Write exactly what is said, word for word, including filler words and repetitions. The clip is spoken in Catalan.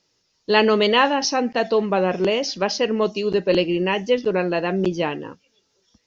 L'anomenada Santa Tomba d'Arles va ser motiu de pelegrinatges durant l'edat mitjana.